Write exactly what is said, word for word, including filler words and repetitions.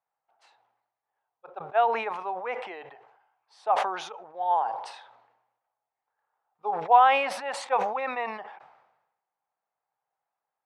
but the belly of the wicked suffers want. The wisest of women